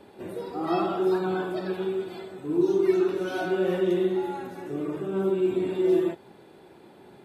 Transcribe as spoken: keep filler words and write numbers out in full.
दूर